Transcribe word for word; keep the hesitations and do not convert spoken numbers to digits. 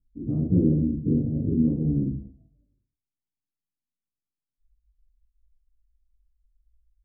Vaterländische Erinnerungen.